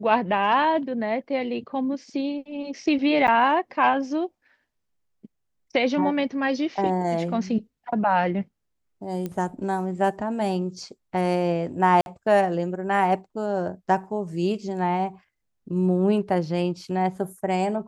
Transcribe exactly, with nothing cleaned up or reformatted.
guardado, né, ter ali como se se virar caso seja um momento mais difícil de É, conseguir trabalho. é, exa- não, exatamente. É, na época, lembro na época da Covid, né? Muita gente, né, sofrendo